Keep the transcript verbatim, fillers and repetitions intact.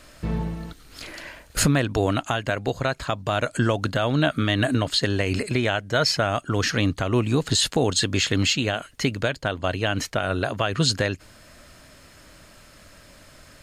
F'Melbourne għal darb'oħra tħabbar lockdown minn nofs il-lejl li għadda sa l-għoxrin ta' Lulju fi sforzi biex l-imxija tikber tal-varjant tal-virus Delta